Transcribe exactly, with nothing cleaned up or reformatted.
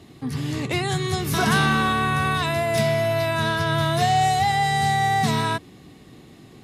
In the valley.